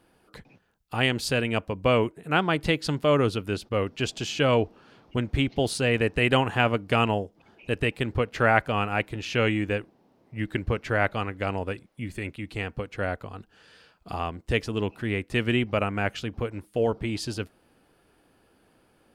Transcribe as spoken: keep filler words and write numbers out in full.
I am setting up a boat, and I might take some photos of this boat just to show when people say that they don't have a gunnel that they can put track on, I can show you that you can put track on a gunnel that you think you can't put track on. Um, takes a little creativity, but I'm actually putting four pieces of